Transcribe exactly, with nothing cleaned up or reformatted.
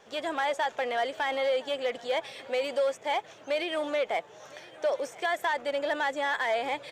ये जो हमारे साथ पढ़ने वाली फाइनल ईयर की एक लड़की है, मेरी दोस्त है, मेरी रूममेट है, तो उसका साथ देने के लिए हम आज यहाँ आए हैं।